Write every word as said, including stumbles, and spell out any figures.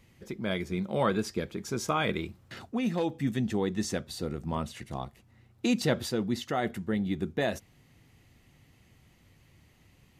Skeptic Magazine or the Skeptic Society. We hope you've enjoyed this episode of Monster Talk. Each episode we strive to bring you the best